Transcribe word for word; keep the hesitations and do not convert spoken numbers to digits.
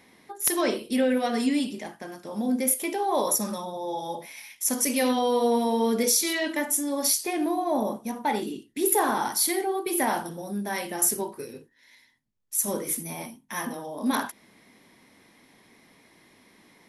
すごいいろいろあの有意義だったなと思うんですけど、その、卒業で就活をしても、やっぱりビザ、就労ビザの問題がすごく、そうですね。あの、まあ、